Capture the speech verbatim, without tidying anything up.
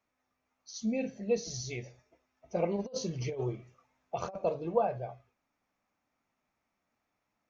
Smir fell-as zzit, ternuḍ-as lǧawi, axaṭer d lweɛda.